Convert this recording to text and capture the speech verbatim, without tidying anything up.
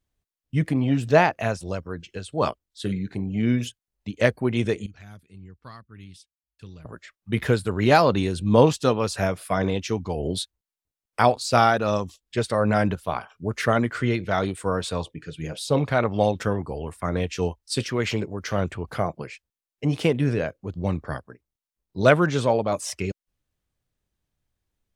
you can use that as leverage as well. So you can use the equity that you have in your properties to leverage, because the reality is most of us have financial goals outside of just our nine to five. We're trying to create value for ourselves because we have some kind of long-term goal or financial situation that we're trying to accomplish. And you can't do that with one property. Leverage is all about scale.